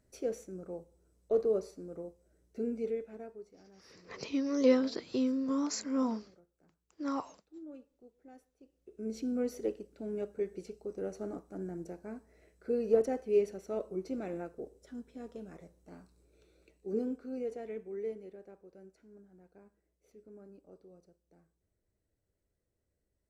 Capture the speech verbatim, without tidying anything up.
튀었으므로 어두웠으므로 등 뒤를 바라보지 않았으므로 Tim lived in Moss Room. Now 통로 입구 플라스틱 음식물 쓰레기통 옆을 비집고 들어선 어떤 남자가 그 여자 뒤에 서서 울지 말라고 창피하게 말했다. 우는 그 여자를 몰래 내려다보던 창문 하나가 슬그머니 어두워졌다.